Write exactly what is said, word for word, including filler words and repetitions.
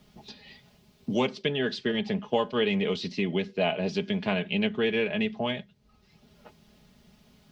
What's been your experience incorporating the O C T with that? Has it been kind of integrated at any point?